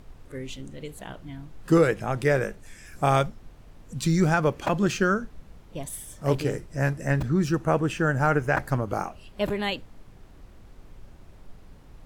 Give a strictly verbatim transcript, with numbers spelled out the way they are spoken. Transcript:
version that is out now. Good, I'll get it. Uh, do you have a publisher? Yes. Okay, and and who's your publisher, and how did that come about? Evernight